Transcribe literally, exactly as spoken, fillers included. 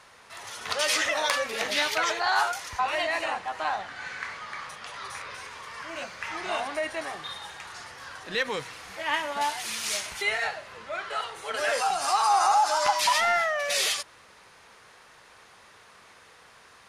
లేపు